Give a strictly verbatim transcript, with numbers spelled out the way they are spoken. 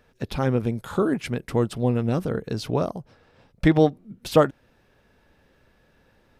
a time of encouragement towards one another as well. People start